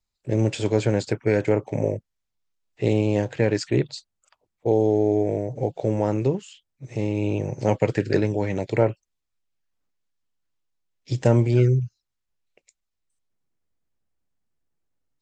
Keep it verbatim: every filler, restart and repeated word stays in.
En muchas ocasiones te puede ayudar como eh, a crear scripts o, o comandos eh, a partir del lenguaje natural. Y también,